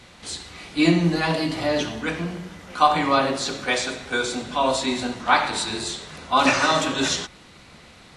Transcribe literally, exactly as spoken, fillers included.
in that it has written copyrighted suppressive person policies and practices on how to destroy